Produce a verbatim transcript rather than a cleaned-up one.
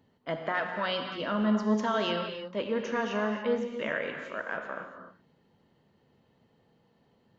At that point, the omens will tell you that your treasure is buried forever.